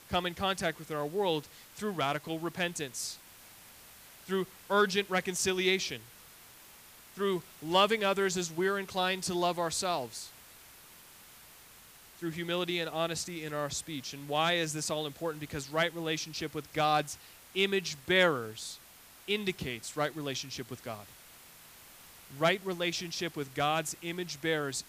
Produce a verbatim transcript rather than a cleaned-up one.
come in contact with our world through radical repentance, through urgent reconciliation, through loving others as we're inclined to love ourselves, through humility and honesty in our speech. And why is this all important? Because right relationship with God's image bearers indicates right relationship with God. Right relationship with God's image bearers